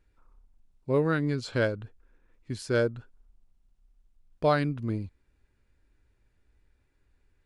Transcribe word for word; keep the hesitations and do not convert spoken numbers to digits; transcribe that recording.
Lowering his head, he said, "Bind me."